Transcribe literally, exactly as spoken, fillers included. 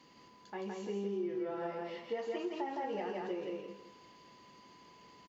I see, right. They're same family, aren't they?